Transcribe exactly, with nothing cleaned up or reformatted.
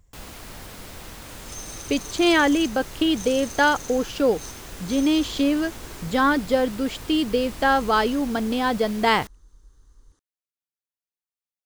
पिच्छें आह्ली बक्खी देवता ओशो, जि'नें शिव जां जरदुश्ती देवता वायु मन्नेआ जंदा ऐ।